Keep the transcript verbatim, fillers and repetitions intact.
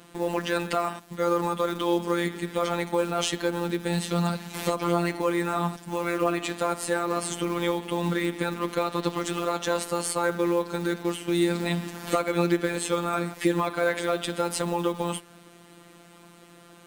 Vom urgenta pe următoare două proiecte, plaja Nicolina și căminul de pensionari. La plaja Nicolina vom relua licitația la sfârșitul lunii octombrie pentru ca toată procedura aceasta să aibă loc în decursul iernii. La căminul de pensionari, firma care a creat licitația Moldoconstrucții